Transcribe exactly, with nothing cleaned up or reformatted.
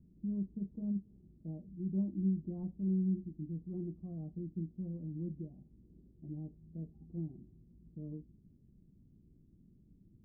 fuel system, that we don't need gasoline. We can just run the car off H H O and wood gas, and that's that's the plan. So